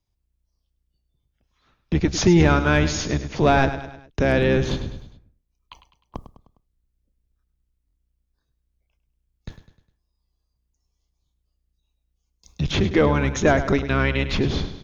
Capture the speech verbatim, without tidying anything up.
You can see how nice and flat that is. It should go in exactly nine inches.